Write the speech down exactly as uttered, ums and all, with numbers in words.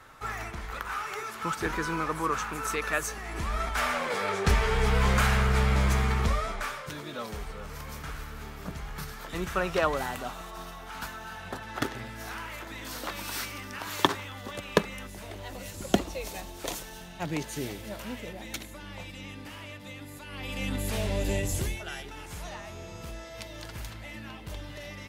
Most érkezünk meg a Boros pincékhez. Itt van egy geoláda. á bé cé. Ja, mit írják?